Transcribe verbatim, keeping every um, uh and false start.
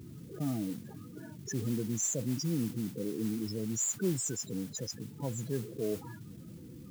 five. two hundred seventeen people in the Israeli school system tested positive for